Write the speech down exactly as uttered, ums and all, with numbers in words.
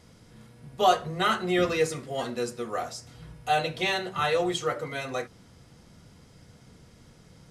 but not nearly as important as the rest. And again, I always recommend, like,